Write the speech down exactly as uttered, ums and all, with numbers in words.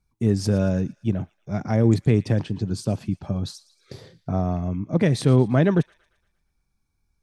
is, uh, you know, I, I always pay attention to the stuff he posts. Um, okay, so my number